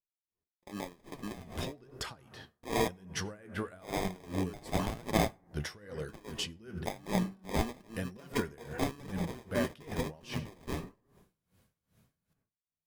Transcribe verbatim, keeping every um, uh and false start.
pulled it tight, and then dragged her out in the woods behind the trailer that she lived in, and left her there, and went back in while she